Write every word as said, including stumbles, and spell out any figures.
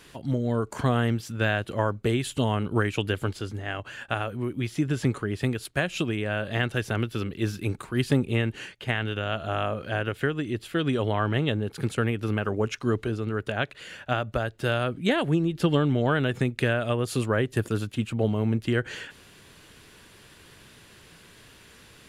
more crimes that are based on racial differences now. Uh, we, we see this increasing, especially uh, anti-Semitism is increasing in Canada uh, at a fairly, it's fairly alarming, and it's concerning. It doesn't matter which group is under attack. Uh, but uh, yeah, we need to learn more, and I think uh, Alyssa's right. If there's a teachable moment here,